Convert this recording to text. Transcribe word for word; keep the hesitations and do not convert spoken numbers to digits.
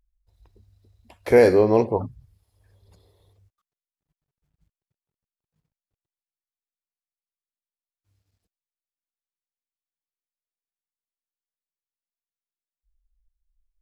Credo, non lo so.